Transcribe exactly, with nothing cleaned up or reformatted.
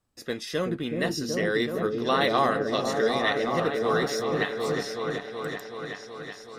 It's been shown to be necessary for Gly R clustering and inhibitory synapses.